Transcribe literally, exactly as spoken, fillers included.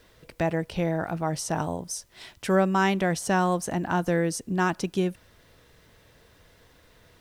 take better care of ourselves, to remind ourselves and others not to give